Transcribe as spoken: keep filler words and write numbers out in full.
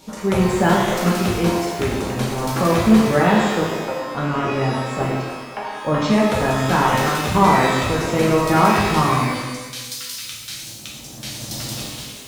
three South twenty-eighth Street in Norfolk, Nebraska, on our website, or check us out on cars for sale dot com.